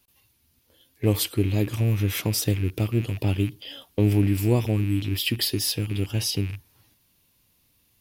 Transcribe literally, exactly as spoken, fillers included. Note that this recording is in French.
Lorsque Lagrange Chancel parut dans Paris, on voulut voir en lui le successeur de Racine.